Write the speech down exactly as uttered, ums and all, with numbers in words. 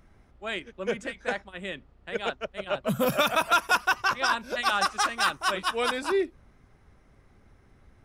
Wait, let me take back my hint. Hang on, hang on. hang on, hang on, just hang on. Wait. Which one is he?